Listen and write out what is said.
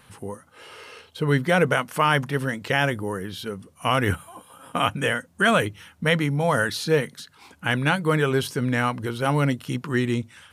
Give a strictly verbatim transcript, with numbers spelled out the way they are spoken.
for. So we've got about five different categories of audio on there. Really, maybe more, six. I'm not going to list them now because I want to keep reading